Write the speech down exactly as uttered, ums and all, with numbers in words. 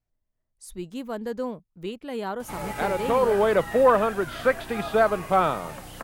Swiggy வந்ததும் வீட்ல யாரும் சமைக்கிறதே இல்ல. At a total weight of four hundred sixty-seven pounds.